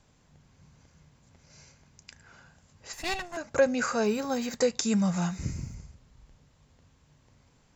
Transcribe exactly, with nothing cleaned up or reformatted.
фильмы про михаила евдокимова